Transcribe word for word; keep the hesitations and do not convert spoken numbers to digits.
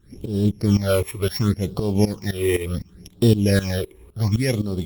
eh, con la subversión de Jacobo, eh, el eh, gobierno de